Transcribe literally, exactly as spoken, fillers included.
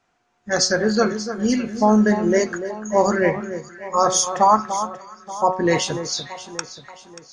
As a result, eel found in Lake Ohrid are starved populations.